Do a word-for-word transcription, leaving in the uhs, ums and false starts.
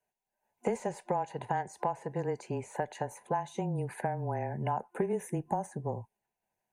This has brought advanced possibilities such as flashing new firmware not previously possible.